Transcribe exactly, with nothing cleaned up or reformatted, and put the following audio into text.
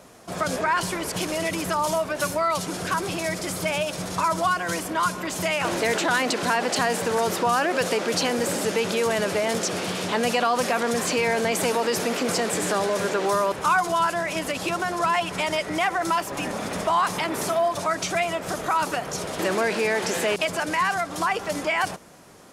From grassroots communities all over the world who come here to say our water is not for sale. They're trying to privatize the world's water, but they pretend this is a big U N event, and they get all the governments here and they say, well, there's been consensus all over the world. Our water is a human right, and it never must be bought and sold or traded for profit. And we're here to say it's a matter of life and death.